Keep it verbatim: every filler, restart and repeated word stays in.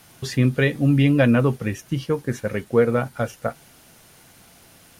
siempre un bien ganado prestigio que se recuerda hasta